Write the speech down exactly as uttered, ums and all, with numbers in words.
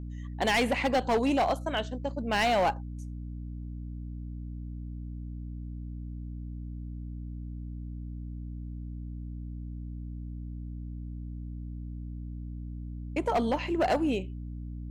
انا عايزه حاجه طويله اصلا عشان تاخد معايا وقت. ايه ده، الله حلو قوي.